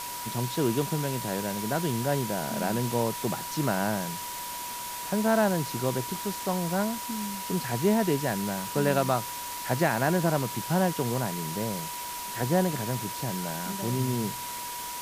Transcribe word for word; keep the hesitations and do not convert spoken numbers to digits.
정치적 의견 표명의 자유라는 게 나도 인간이다라는 음. 것도 맞지만 판사라는 직업의 특수성상 음. 좀 자제해야 되지 않나. 그걸 음. 내가 막 자제 안 하는 사람을 비판할 정도는 아닌데 자제하는 게 가장 좋지 않나. 네. 본인이